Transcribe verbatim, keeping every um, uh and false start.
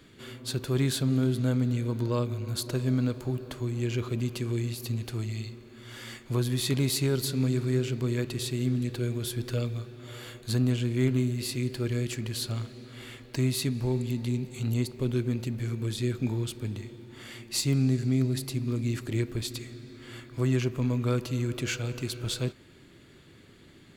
Сотвори со мною знамение во благо, настави меня путь Твой, еже ходите во истине Твоей. Возвесели сердце мое, еже боятися имени Твоего святаго, за неже вели еси и творяй чудеса. Ты еси Бог един, и несть подобен Тебе в бозех, Господи, сильный в милости и благий в крепости, воеже помогать и утешать и спасать.